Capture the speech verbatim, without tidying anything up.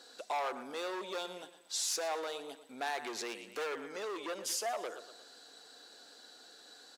are million-selling magazines. They're million sellers.